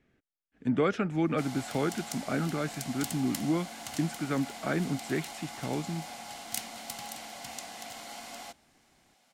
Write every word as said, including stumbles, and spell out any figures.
In Deutschland wurden also bis heute zum einunddreißigsten dritten null Uhr insgesamt einundsechzigtausend